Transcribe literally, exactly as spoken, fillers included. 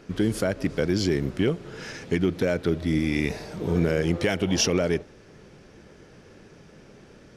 Infatti, per esempio, è dotato di un impianto di solare